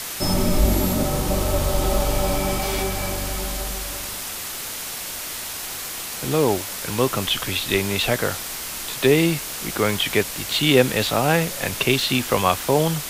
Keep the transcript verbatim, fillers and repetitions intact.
Hello and welcome to Crazy Danish Hacker. Today we're going to get the T M S I and K C from our phone